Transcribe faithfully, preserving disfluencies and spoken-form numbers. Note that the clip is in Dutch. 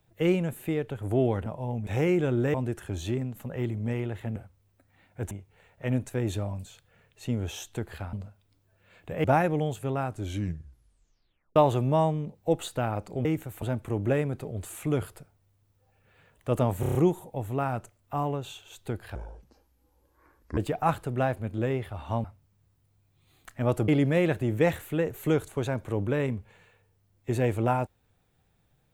eenenveertig woorden om het hele leven van dit gezin van Elimelech en, het, en hun twee zoons zien we stuk gaande. De Bijbel ons wil laten zien dat als een man opstaat om even van zijn problemen te ontvluchten, dat dan vroeg of laat alles stuk gaat. Dat je achterblijft met lege handen. En wat de Elimelech die wegvlucht voor zijn probleem, is even later